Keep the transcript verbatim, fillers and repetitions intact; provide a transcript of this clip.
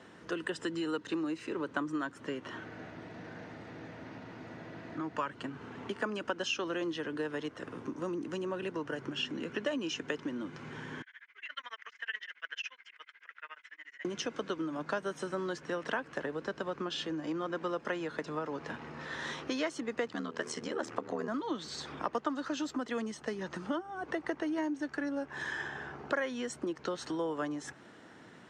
Только что делала прямой эфир, вот там знак стоит. No parking. И ко мне подошел рейнджер и говорит, вы, вы не могли бы убрать машину? Я говорю, дай мне еще пять минут. Ну, я думала, просто рейнджер подошел, типа тут парковаться нельзя. Ничего подобного. Оказывается, за мной стоял трактор, и вот эта вот машина. Им надо было проехать в ворота. И я себе пять минут отсидела спокойно. Ну, а потом выхожу, смотрю, они стоят. А, так это я им закрыла проезд. Никто слова не сказал.